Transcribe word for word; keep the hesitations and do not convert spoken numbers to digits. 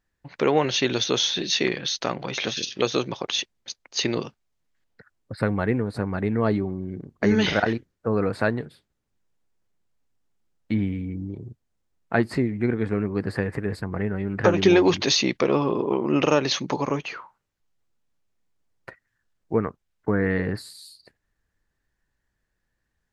Pero bueno, sí, los dos sí, sí, están guays, los, los dos mejores, sí, sin duda. O San Marino, en San Marino hay un, hay un Meh. rally todos los años y hay, sí, yo creo que es lo único que te sé decir de San Marino. Hay un Para rally quien le muy guste, sí, pero el rally es un poco rollo. bueno, pues